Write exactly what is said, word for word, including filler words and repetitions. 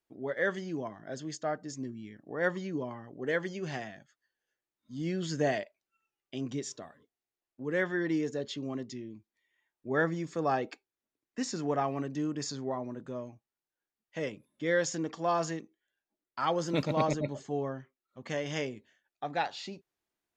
wherever you are, as we start this new year, wherever you are, whatever you have, use that and get started. Whatever it is that you want to do, wherever you feel like, this is what I want to do, this is where I want to go. Hey, Garrett's in the closet. I was in the closet before. Okay, hey, I've got sheep